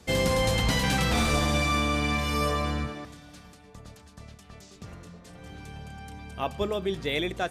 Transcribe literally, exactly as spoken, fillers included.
Apollo bill Jayalalithaa